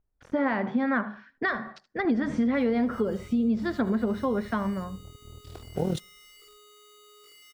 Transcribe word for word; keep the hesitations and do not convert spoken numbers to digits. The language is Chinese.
塞，天呐，那那你这其实还有点可惜，你是什么时候受的伤呢？我